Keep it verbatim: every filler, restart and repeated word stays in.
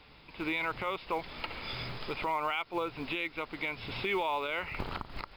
to the Intercoastal. We're throwing Rapalas and jigs up against the seawall there.